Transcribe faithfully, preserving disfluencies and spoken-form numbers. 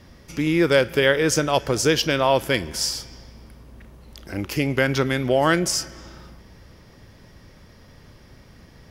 be that there is an opposition in all things. And King Benjamin warns,